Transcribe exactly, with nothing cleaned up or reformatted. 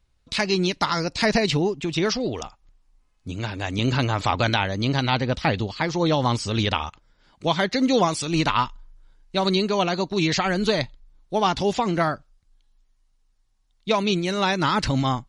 他给你打个台台球就结束了。您看看，您看看法官大人，您看他这个态度，还说要往死里打，我还真就往死里打。要不您给我来个故意杀人罪，我把头放这儿，要命您来拿成吗？